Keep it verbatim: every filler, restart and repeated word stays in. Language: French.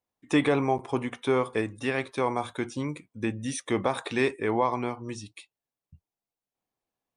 Il est également producteur et directeur marketing des disques Barclay et Warner Music.